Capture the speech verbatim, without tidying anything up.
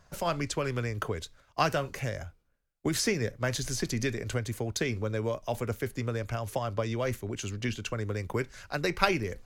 Find me twenty million quid. I don't care. We've seen it. Manchester City did it in twenty fourteen when they were offered a fifty million pounds fine by UEFA, which was reduced to twenty million quid, and they paid it.